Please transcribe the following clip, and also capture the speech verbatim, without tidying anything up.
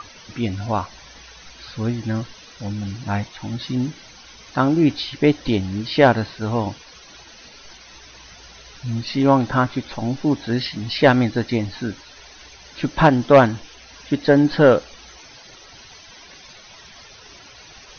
变化。所以呢，我们来重新，当滤旗被点一下的时候，我们希望它去重复执行下面这件事，去判断，去侦测